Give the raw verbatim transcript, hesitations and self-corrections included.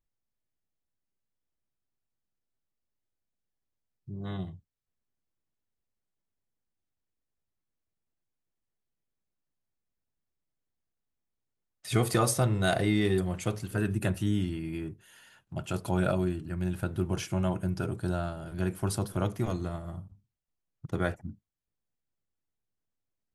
امم. شفتي اصلا اي ماتشات اللي فاتت دي؟ كان في ماتشات قويه قوي اليومين اللي فاتوا دول، برشلونه والانتر وكده. جالك فرصه اتفرجتي ولا ما تابعتي؟